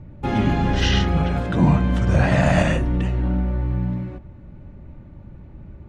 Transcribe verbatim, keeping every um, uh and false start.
You should have gone for the head.